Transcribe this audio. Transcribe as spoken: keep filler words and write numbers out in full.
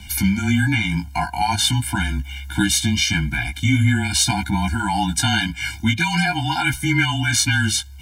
familiar name, our awesome friend, Kristen Schimbeck. You hear us talk about her all the time. We don't have a lot of female listeners